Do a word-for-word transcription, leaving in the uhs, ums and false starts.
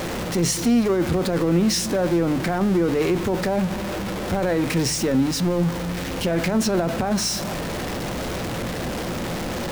testigo y protagonista de un cambio de época para el cristianismo que alcanza la paz